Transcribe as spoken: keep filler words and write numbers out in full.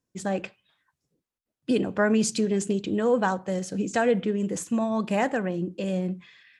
he's like, you know, Burmese students need to know about this. So he started doing this small gathering in